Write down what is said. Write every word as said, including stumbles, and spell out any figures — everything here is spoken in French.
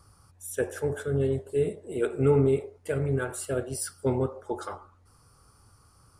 Cette fonctionnalité est nommée Terminal Service Remote Program.